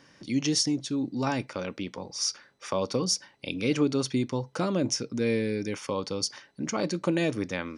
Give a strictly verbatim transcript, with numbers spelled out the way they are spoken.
You just need to like other people's photos, engage with those people, comment the, their photos, and try to connect with them.